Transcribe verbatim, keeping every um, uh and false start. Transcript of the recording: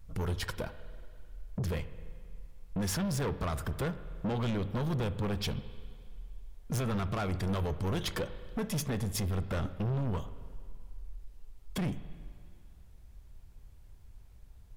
Поръчката. две. Не съм взел пратката, мога ли отново да я поръчам? За да направите нова поръчка, натиснете цифрата нула. три.